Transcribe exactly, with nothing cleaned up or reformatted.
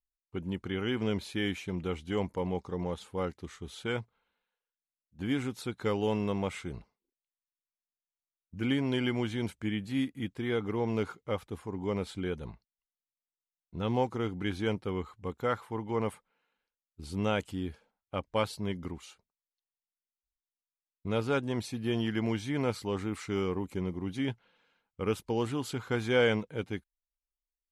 Под непрерывным сеющим дождем по мокрому асфальту шоссе движется колонна машин. Длинный лимузин впереди и три огромных автофургона следом. На мокрых брезентовых боках фургонов знаки «Опасный груз». На заднем сиденье лимузина, сложивший руки на груди, расположился хозяин этой